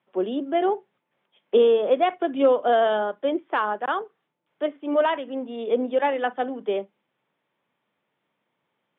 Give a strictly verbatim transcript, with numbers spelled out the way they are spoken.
libero e, ed è proprio eh, pensata per stimolare quindi e migliorare la salute